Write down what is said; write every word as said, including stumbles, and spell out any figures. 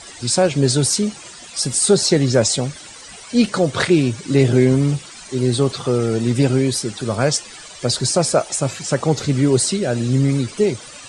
mais aussi cette socialisation, y compris les rhumes et les autres, les virus et tout le reste, parce que ça, ça, ça, ça contribue aussi à l'immunité.